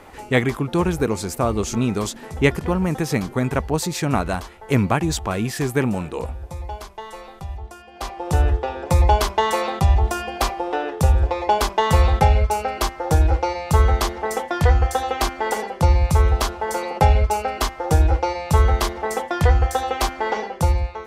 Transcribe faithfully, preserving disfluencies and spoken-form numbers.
y agricultores de los Estados Unidos y actualmente se encuentra posicionada en varios países del mundo.